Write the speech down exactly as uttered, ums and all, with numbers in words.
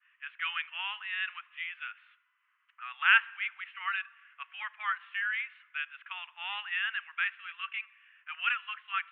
is going all in with Jesus. Uh, last week we started a four-part series that is called All In, and we're basically looking at what it looks like